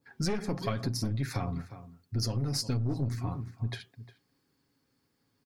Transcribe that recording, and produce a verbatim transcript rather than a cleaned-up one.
Sehr verbreitet sind die Farne, besonders der Wurmfarn mit